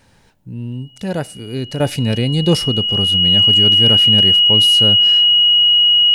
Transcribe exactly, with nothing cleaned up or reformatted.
Te, raf- te rafinerie nie doszły do porozumienia. Chodzi o dwie rafinerie w Polsce.